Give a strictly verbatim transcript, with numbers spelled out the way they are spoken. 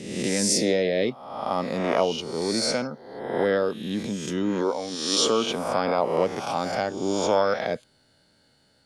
the N C A A um, in the Eligibility Center, where you can do your own research and find out what the contact rules are at